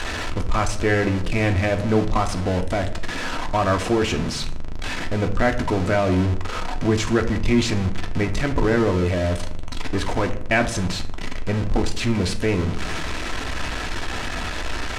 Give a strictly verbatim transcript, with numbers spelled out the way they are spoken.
of posterity can have no possible effect on our fortunes, and the practical value which reputation may temporarily have is quite absent in posthumous fame.